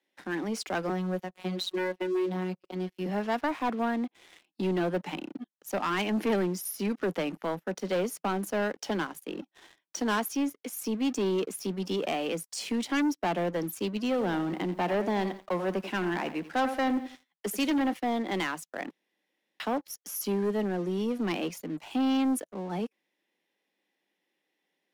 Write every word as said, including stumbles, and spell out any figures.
currently struggling with a pinched nerve in my neck, and if you have ever had one, you know the pain. So I am feeling super thankful for today's sponsor, Tanasi. Tanasi's C B D C B D A is two times better than C B D alone and better than over-the-counter ibuprofen, acetaminophen, and aspirin. Helps soothe and relieve my aches and pains like